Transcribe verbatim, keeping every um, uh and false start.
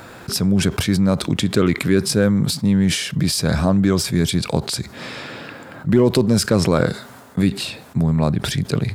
se může přiznat učiteli k věcem, s nimiž by se hanbil svěřit otci. Bylo to dneska zlé, viď, můj mladý příteli.